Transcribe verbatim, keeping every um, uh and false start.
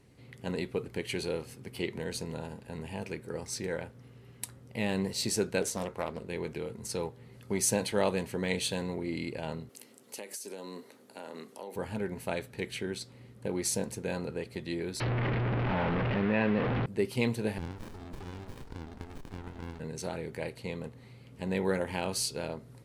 and that you put the pictures of the Cape nurse and the and the Hadley girl, Sierra. And she said that's not a problem, that they would do it. And so we sent her all the information. We um, texted them um, over one hundred five pictures that we sent to them that they could use. Um, and then they came to the house, and his audio guy came, and, and they were at our house uh,